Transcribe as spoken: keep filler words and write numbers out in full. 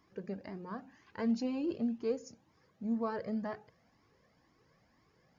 to give M R, and J E in case you are in the